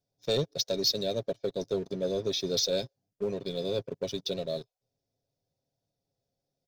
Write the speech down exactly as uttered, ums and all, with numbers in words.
fet, està dissenyada per fer que el teu ordinador deixi de ser un ordinador de propòsit general.